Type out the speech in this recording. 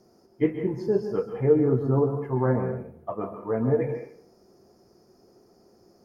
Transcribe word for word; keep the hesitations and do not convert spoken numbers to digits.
It consists of Paleozoic terrain of a granitic